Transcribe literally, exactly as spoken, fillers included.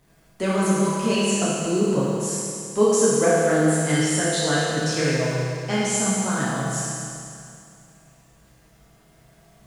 There was a bookcase of blue books, books of reference and such-like material, and some files.